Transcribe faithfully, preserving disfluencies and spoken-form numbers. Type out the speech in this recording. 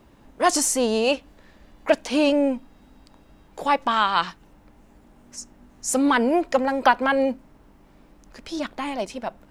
ราชสีห์กระทิงควายป่าสมันกำลังกลัดมันคือพี่อยากได้อะไรที่แบบ